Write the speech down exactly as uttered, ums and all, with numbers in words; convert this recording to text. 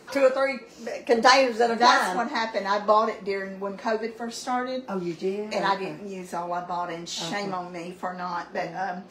two or three containers at a time. That's what happened. I bought it during when COVID first started. Oh, you did? And okay. I didn't use all I bought, and shame okay. on me for not. But um,